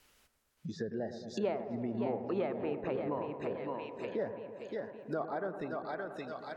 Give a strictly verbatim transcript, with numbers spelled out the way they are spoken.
You said less. You said yeah. You mean yeah. more? Yeah. Be paid more. Be paid more. Yeah. Yeah. No, I don't think. No, I don't think. No, I